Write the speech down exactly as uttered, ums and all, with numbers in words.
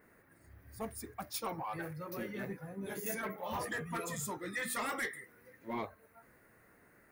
सबसे अच्छा माल है। ये सिर्फ पच्चीस सौ का, ये शाह देखे। वाह